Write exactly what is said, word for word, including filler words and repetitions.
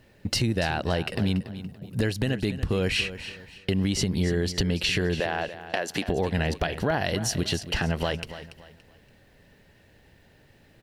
to that, like, I mean, there's been a big push in recent years to make sure that as people organize bike rides, which is kind of like